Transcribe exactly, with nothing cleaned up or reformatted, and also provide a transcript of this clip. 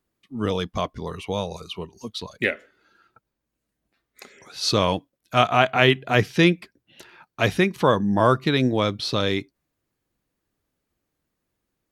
really popular as well, is what it looks like. Yeah. So uh, I, I, I think, I think for a marketing website,